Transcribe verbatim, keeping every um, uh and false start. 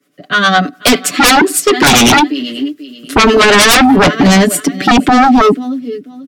Um, it tends to be, from what I've witnessed, people who